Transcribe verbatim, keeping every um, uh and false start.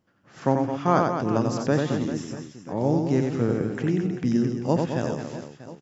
From heart to lung specialists, all gave her a clean bill of health.